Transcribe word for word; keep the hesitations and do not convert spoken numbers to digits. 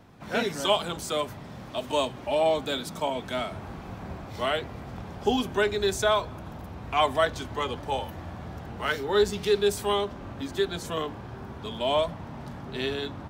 He exalts himself above all that is called God. Right? Who's bringing this out? Our righteous brother Paul. Right? Where is he getting this from? He's getting this from the law and